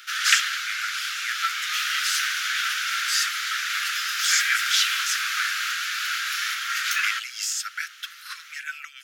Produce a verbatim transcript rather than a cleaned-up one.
Elisabeth, hon sjunger en låt